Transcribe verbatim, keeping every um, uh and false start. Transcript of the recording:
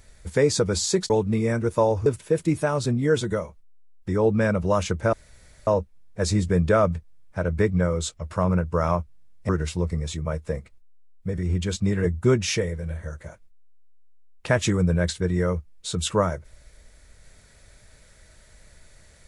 The face of a six-year-old Neanderthal who lived fifty thousand years ago. The old man of La Chapelle, as he's been dubbed, had a big nose, a prominent brow, and brutish looking as you might think. Maybe he just needed a good shave and a haircut. Catch you in the next video, subscribe.